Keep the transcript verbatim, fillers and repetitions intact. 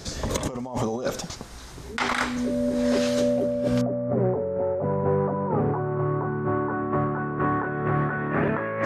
Put them on for the lift.